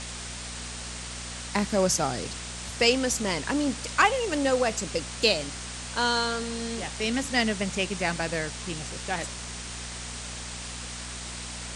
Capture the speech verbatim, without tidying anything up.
Echo aside, famous men. I mean, I don't even know where to begin. Um, yeah, famous men have been taken down by their penises. Go ahead.